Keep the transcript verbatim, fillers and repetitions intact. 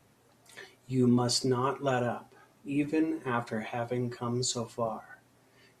You must not let up, even after having come so far.